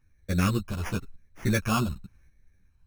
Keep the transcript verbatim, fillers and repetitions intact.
நாவுக்கரசர் சில காலம்